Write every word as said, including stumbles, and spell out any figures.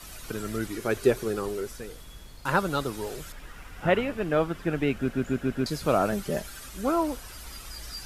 in the movie if I definitely know I'm going to see it. I have another rule. How do you even know if it's going to be a good, good, good, good, good? Just what I don't get. Well,